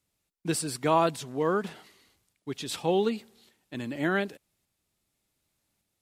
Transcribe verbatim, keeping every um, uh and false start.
This is God's word, which is holy and inerrant.